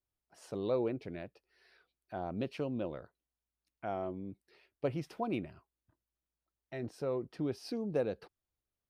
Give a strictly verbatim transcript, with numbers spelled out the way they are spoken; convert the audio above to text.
slow internet, uh, Mitchell Miller. Um, but he's twenty now. And so to assume that a